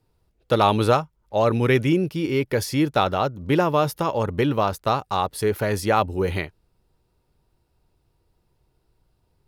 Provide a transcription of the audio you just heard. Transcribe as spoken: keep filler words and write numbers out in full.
تلامذہ اور مریدین کی ایک کثیر تعداد بلا واسطہ اور بالواسطہ آپ سے فیض یاب ہوئے ہیں۔